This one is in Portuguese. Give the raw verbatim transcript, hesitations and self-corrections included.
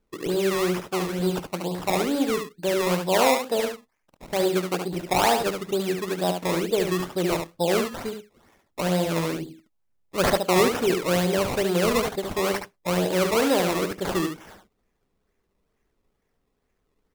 e conveniente acabam saindo, dando uma volta, saindo um pouco de casa, porque tem muito lugar para ir, a gente foi na ponte, é, essa ponte, é, na semana as pessoas é, andam nela, né, porque assim,